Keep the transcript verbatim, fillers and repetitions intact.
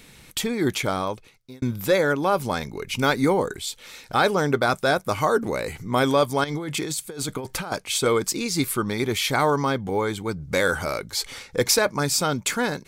to your child in their love language, not yours. I learned about that the hard way. My love language is physical touch, so it's easy for me to shower my boys with bear hugs. Except my son Trent